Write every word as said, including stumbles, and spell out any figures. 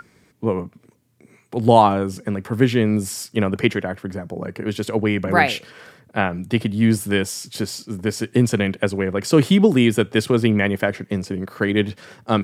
uh, laws and like provisions, you know, the Patriot Act, for example, like it was just a way by right. which um, they could use this just this incident as a way of like. So he believes that this was a manufactured incident created um,